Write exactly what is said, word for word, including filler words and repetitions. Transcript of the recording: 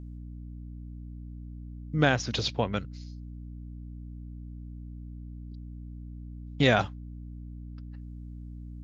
Massive disappointment. Yeah.